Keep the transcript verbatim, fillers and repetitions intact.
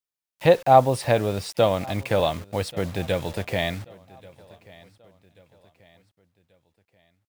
"Hit Abel's head with a stone and kill him," whispered the devil to Cain.